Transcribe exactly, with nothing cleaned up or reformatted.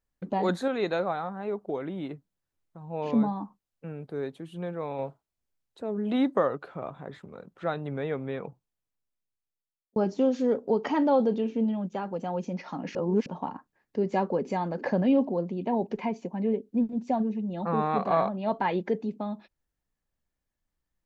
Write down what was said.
我一般这里的好像还有果粒，然后，是吗？嗯，对，就是那种叫 Liberk 还是什么，不知道你们有没有？我就是我看到的就是那种加果酱，我以前尝试过的话都加果酱的，可能有果粒，但我不太喜欢，就是那个酱就是黏啊糊糊的，然后啊，你要把一个地方